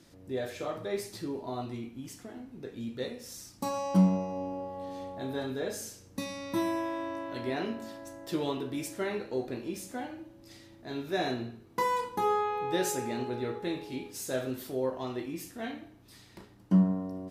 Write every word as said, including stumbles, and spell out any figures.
the F sharp bass, two on the E string, the E bass, and then this, again, two on the B string, open E string, and then this again with your pinky, seven four on the E string,